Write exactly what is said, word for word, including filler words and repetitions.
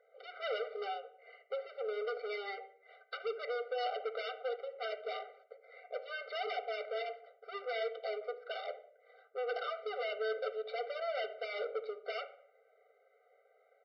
People listening, this is Amanda Taylor. I'm the producer of the Graph Workers podcast. If you enjoyed our podcast, please like and subscribe. We would also love it if you check out our website, which is